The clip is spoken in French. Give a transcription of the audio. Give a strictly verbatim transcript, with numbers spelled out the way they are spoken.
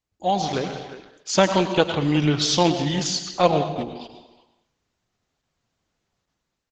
Anzelet, cinquante-quatre mille cent dix Haraucourt.